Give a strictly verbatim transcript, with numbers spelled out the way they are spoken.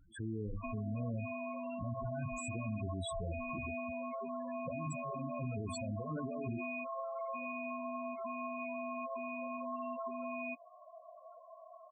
توی خونه من پرد شدم به هیچگاه بوده و این کلمات نوشتم با نگاه